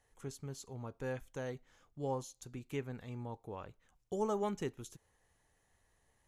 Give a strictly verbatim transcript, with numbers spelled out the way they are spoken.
Christmas or my birthday was to be given a Mogwai. All I wanted was to